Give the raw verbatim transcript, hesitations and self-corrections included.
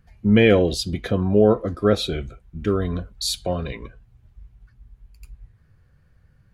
Males become more aggressive during spawning.